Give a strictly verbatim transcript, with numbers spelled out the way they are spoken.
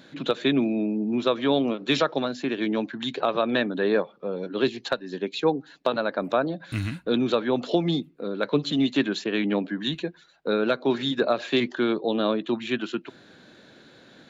Tout à fait. Nous, nous avions déjà commencé les réunions publiques avant même, d'ailleurs, euh, le résultat des élections, pendant la campagne. Mmh. Euh, nous avions promis euh, la continuité de ces réunions publiques. Euh, la Covid a fait qu'on a été obligé de se tourner